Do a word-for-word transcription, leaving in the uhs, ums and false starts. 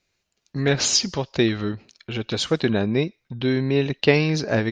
Merci pour tes vœux. Je te souhaite une année deux mille quinze avec